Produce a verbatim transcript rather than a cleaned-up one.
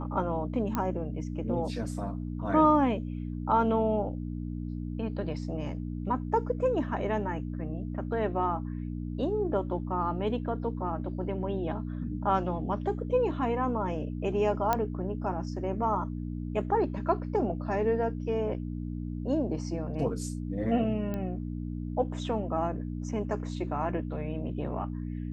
あの手に入るんですけど、ミニチュアさん、はい、はい、あのえっとですね、全く手に入らない国、例えばインドとかアメリカとかどこでもいいや、あの全く手に入らないエリアがある国からすれば、やっぱり高くても買えるだけいいんですよね。そうですね。うん、オプションがある、選択肢があるという意味では。